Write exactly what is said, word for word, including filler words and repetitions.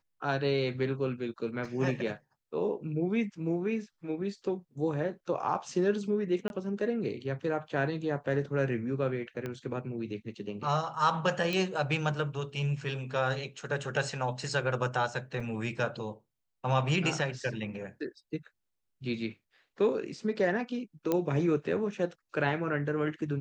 अरे! बिल्कुल, बिल्कुल, मैं भूल ही गया। तो मूवीज़ मूवीज़ मूवीज़ तो वो है, तो आप सिनर्स मूवी देखना पसंद करेंगे? या फिर आप चाह रहे हैं कि आप पहले थोड़ा रिव्यू का वेट करें, उसके बाद मूवी देखने आ, चलेंगे? आप बताइए अभी मतलब दो तीन फिल्म का एक छोटा छोटा सिनॉप्सिस अगर बता सकते हैं मूवी का तो हम अभी अ, डिसाइड कर स लेंगे। स जी, जी। तो इसमें क्या है ना कि दो भाई होते हैं, वो शायद क्राइम और अंडरवर्ल्ड की दुनिया